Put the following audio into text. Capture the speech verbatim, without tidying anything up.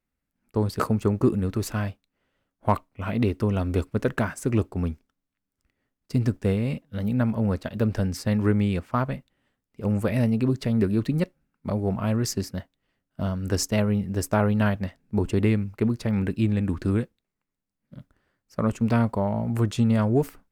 Tôi sẽ không chống cự nếu tôi sai, hoặc là hãy để tôi làm việc với tất cả sức lực của mình. Trên thực tế là những năm ông ở trại tâm thần Saint-Rémy ở Pháp ấy, thì ông vẽ ra những cái bức tranh được yêu thích nhất, bao gồm Irises này, um, The Starry, The Starry Night này, Bầu trời đêm, cái bức tranh mà được in lên đủ thứ đấy. Sau đó chúng ta có Virginia Woolf,